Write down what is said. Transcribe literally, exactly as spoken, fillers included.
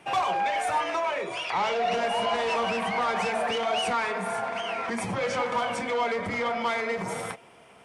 Boom, make some noise. I will bless the name of His Majesty all times. His praise shall continually be on my lips.